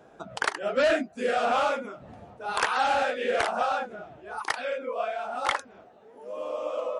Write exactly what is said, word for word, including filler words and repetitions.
يا بنت يا هنا تعالي يا هنا يا حلوة يا هنا.